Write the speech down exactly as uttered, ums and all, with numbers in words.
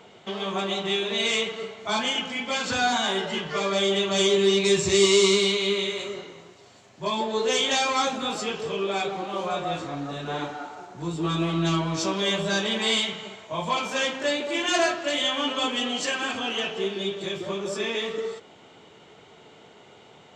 পানি দিলে পানির পিপাসায় জিহ্বা বাইরে বাইরে হয়ে গেছে বউ বুঝাইরা আওয়াজ নসিহত করলা কোনো বাজে সামনে না বুঝমান না ও সময় জানিবে অফল সাইডটাই কিনারাতে এমন ভাবে নিশানা করিয়া তিনি নিক্ষেপ করছে